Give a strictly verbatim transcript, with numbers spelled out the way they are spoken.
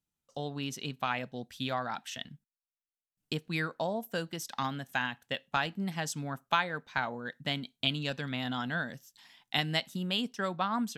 always a viable P R option. If we are all focused on the fact that Biden has more firepower than any other man on Earth, and that he may throw bombs